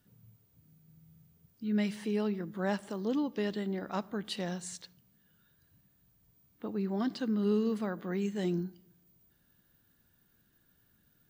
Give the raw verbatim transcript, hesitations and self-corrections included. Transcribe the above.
You may feel your breath a little bit in your upper chest, but we want to move our breathing